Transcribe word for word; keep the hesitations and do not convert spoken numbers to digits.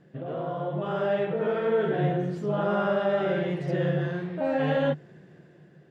And all my burdens lighten.